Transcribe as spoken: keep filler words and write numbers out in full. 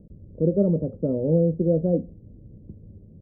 これからもたくさん応援してください。